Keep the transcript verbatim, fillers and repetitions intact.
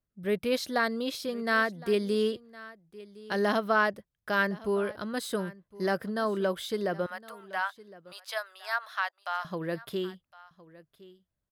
British ꯂꯥꯟꯃꯤꯁꯤꯡꯅ ꯗꯤꯜꯂꯤ, ꯑꯦꯂꯥꯍꯕꯥꯗ, ꯀꯥꯟꯄꯨꯔ ꯑꯃꯁꯨꯡ ꯂꯈꯅꯧ ꯂꯧꯁꯤꯜꯂꯕ ꯃꯇꯨꯡꯗ ꯃꯤꯆꯝ ꯃꯤꯌꯥꯝ ꯍꯥꯠꯄ ꯍꯧꯔꯛꯈꯤ꯫